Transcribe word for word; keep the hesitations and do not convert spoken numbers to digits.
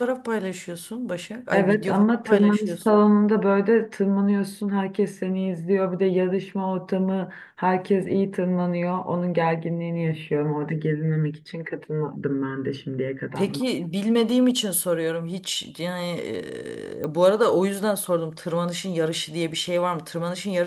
fotoğraf paylaşıyorsun Başak. Ay, Evet video falan ama tırmanış paylaşıyorsun. salonunda böyle tırmanıyorsun. Herkes seni izliyor. Bir de yarışma ortamı. Herkes iyi tırmanıyor. Onun gerginliğini yaşıyorum. Orada gerilmemek için katılmadım ben de şimdiye kadar. Peki bilmediğim için soruyorum. Hiç yani e, bu arada o yüzden sordum. Tırmanışın yarışı diye bir şey var mı? Tırmanışın yarışı